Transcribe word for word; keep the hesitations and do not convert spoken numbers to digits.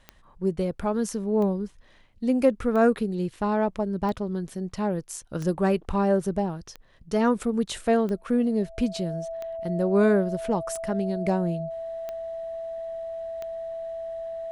with their promise of warmth, lingered provokingly far up on the battlements and turrets of the great piles about, down from which fell the crooning of pigeons and the whir of the flocks coming and going.